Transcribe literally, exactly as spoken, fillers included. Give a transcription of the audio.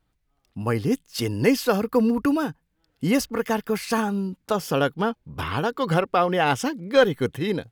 मैले चेन्नई सहरको मुटुमा यस प्रकारको शान्त सडकमा भाडाको घर पाउने आशा गरेको थिइनँ।